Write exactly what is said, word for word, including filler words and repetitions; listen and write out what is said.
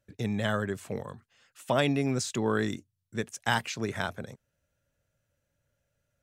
in narrative form, finding the story that's actually happening.